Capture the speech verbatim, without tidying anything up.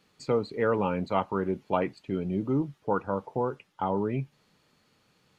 Essos Airlines operated flights to Enugu, Port Harcourt, Owerri.